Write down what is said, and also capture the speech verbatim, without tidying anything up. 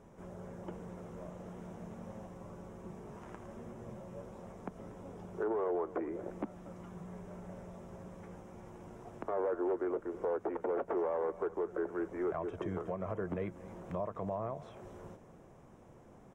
Airwell one T. Uh, Roger, we'll be looking for a T plus two hour quick look safe review. Altitude one hundred eight nautical miles.